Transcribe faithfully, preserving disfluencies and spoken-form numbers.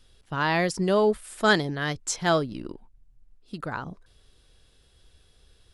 "Fire's no funnin', I tell you," he growled.